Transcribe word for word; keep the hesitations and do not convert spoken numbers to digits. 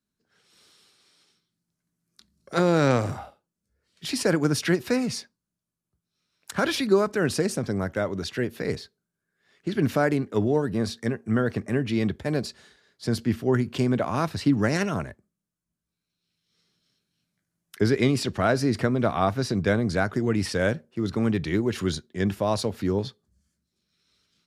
Uh, she said it with a straight face. How does she go up there and say something like that with a straight face? He's been fighting a war against American energy independence since before he came into office. He ran on it. Is it any surprise that he's come into office and done exactly what he said he was going to do, which was end fossil fuels?